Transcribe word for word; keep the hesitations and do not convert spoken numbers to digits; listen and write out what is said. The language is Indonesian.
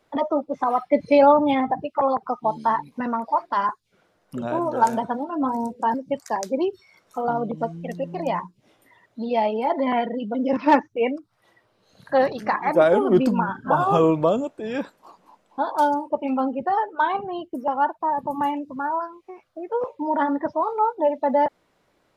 ada tuh pesawat kecilnya, tapi kalau ke kota, hmm. memang kota, nggak itu ada. Landasannya memang transit, Kak. Jadi kalau hmm. dipikir-pikir ya, biaya dari Banjarmasin ke I K M, I K M itu lebih itu mahal. mahal banget ya. Uh-uh, ketimbang kita main nih ke Jakarta atau main ke Malang, kayak itu murahan ke sono daripada